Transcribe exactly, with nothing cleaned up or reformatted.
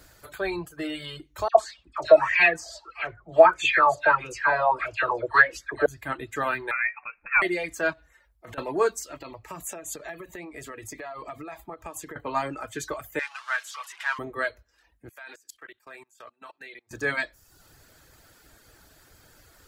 I've cleaned the clasp, I've done the heads, I've wiped the shelf down the tail, I've done all the grits. The grits are currently drying now. Radiator, I've done my woods, I've done my putter, so everything is ready to go. I've left my putter grip alone. I've just got a thin red Scotty Cameron grip. In fairness, it's pretty clean, so I'm not needing to do it.